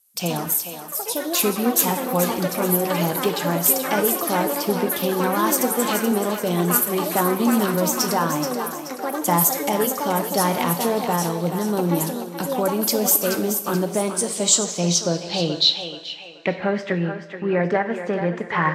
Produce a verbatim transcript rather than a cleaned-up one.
Tales. Tributes have poured in from Motorhead guitarist Eddie Clark, who became the last of the heavy metal band's three founding members to die. Fast Eddie Clark died after a battle with pneumonia, according to a statement on the band's official Facebook page. The poster reads, "We are devastated to pass